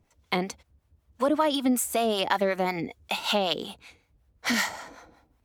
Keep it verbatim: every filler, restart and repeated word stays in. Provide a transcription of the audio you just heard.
And what do I even say other than, hey?